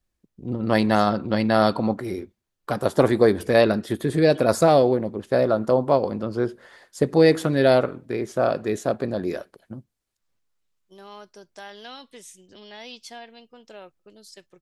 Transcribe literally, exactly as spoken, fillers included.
No, no hay nada, no hay nada como que catastrófico y usted adelante. Si usted se hubiera atrasado, bueno, pero usted ha adelantado un pago, entonces se puede exonerar de esa, de esa penalidad, pues, ¿no? No, total, no, pues una dicha haberme encontrado con usted